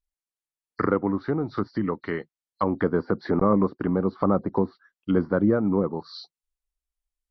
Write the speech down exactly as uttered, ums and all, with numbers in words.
Revolución en su estilo que, aunque decepcionó a los primeros fanáticos, les daría nuevos.